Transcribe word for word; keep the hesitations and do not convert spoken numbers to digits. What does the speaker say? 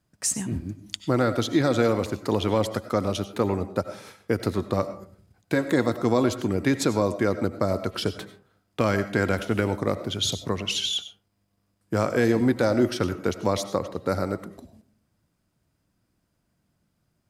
Mm-hmm. Mä näen tässä ihan selvästi tällaisen vastakkainasettelun, että, että tota, tekevätkö valistuneet itsevaltiat ne päätökset tai tehdäänkö ne demokraattisessa prosessissa. Ja ei ole mitään yksiselitteistä vastausta tähän. Että